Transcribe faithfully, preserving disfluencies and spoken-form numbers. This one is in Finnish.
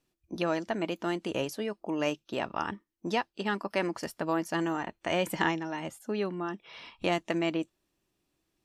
joilta meditointi ei suju kuin leikkiä vaan. Ja ihan kokemuksesta voin sanoa, että ei se aina lähde sujumaan ja että medit